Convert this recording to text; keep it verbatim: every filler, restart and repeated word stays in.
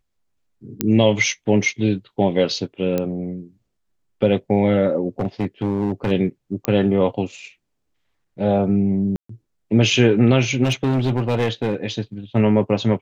novos pontos de, de conversa para, hum, para com a- o conflito ucrânio- ucrânio-russo. Hum, mas eh, nós, nós podemos abordar esta, esta situação numa próxima